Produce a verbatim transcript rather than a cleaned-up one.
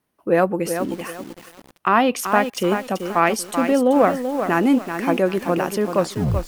외워보겠습니다. I expected the price to be lower. 나는 가격이 더 낮을 것을